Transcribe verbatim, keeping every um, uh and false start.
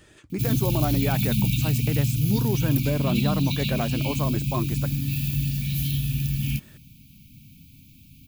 Miten suomalainen jääkiekko saisi edes murusen verran Jarmo Kekäläisen osaamispankista